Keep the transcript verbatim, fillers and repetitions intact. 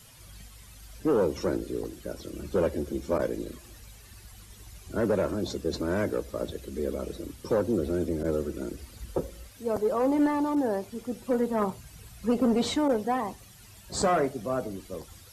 We're old friends, you and Catherine. I feel I can confide in you. I've got a hunch that this Niagara project could be about as important as anything I've ever done. You're the only man on earth who could pull it off. We can be sure of that. Sorry to bother you folks.